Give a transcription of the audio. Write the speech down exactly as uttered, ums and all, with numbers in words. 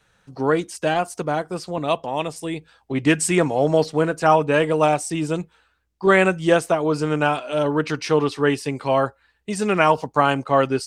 great stats to back this one up, honestly. We did see him almost win at Talladega last season. Granted, yes, that was in a uh, Richard Childress racing car. He's in an Alpha Prime car this